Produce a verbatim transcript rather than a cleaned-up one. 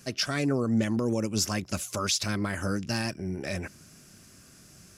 like trying to remember what it was like the first time I heard that and, and